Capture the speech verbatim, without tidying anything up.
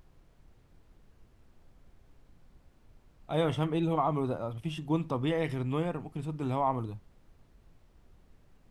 ايوه مش فاهم ايه اللي هو عمله ده، مفيش جون طبيعي غير نوير ممكن يصد اللي هو عمله ده.